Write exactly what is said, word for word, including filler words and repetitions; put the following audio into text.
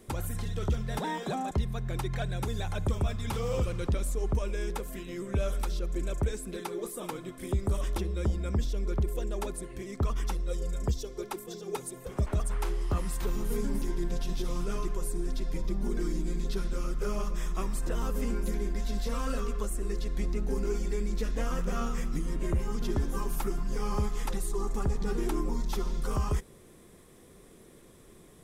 Wasijito jondalela madiva kandikana mwila atomandi love Gana taso pale to feel you left Masha pina place ndele wasamandi pinga Chena ina mishanga tifana wazipika Chena ina mishanga tifana wazipika I'm starving, dili ndi chinjala Dipasile chipiti kuno ine ni jadada I'm starving, dili ndi chinjala Dipasile chipiti kuno ine ni jadada Me and the real jela from young This open it a little muchanga